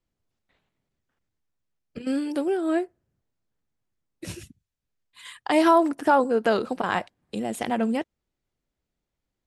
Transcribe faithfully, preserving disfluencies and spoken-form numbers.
Ừ, đúng rồi. Ê không, không, từ từ, không phải. Ý là xã nào đông nhất.